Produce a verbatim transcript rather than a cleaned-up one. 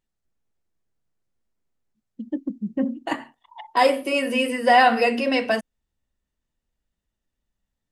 Ay, sí, sí, sí, sabe, amiga, que me pasó.